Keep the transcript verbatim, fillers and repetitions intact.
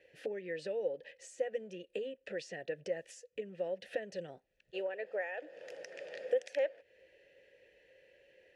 four years old, seventy-eight percent of deaths involved fentanyl. You want to grab the tip